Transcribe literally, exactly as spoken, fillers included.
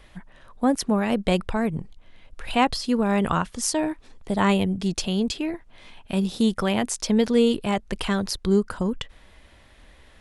Once more I beg pardon. Perhaps you are an officer, that I am detained here?" And he glanced timidly at the Count's blue coat.